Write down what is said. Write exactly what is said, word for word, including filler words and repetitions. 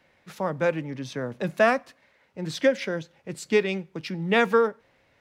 far better than you deserve. In fact, in the scriptures, it's getting what you never